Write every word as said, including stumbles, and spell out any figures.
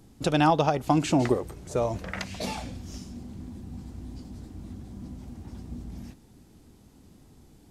of an aldehyde functional group. So